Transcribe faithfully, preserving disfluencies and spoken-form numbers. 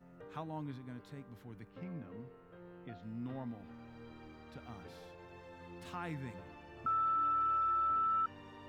How long is it going to take before the kingdom is normal to us? Tithing